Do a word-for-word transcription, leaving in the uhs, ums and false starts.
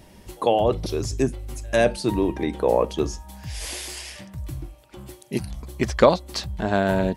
gorgeous. It's absolutely gorgeous. It it got uh,